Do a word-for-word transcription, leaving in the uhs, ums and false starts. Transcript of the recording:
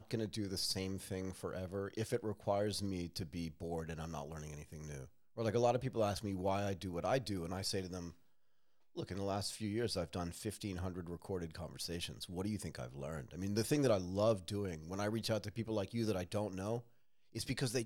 going to do the same thing forever if it requires me to be bored and I'm not learning anything new. Or like a lot of people ask me why I do what I do, and I say to them, look, in the last few years, I've done fifteen hundred recorded conversations. What do you think I've learned? I mean, the thing that I love doing when I reach out to people like you that I don't know is because they